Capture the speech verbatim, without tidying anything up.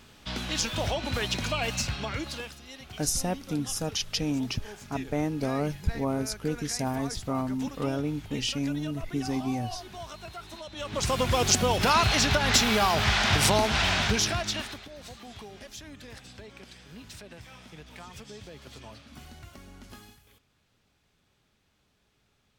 Is het toch ook een beetje kwijt, maar Utrecht... Accepting such change, Abendorf was criticized from relinquishing his ideas. Maar staat ook buitenspel. Daar is het eindsignaal van de scheidsrechter Paul van Boekel. F C Utrecht bekert niet verder in het K N V B bekertoernooi.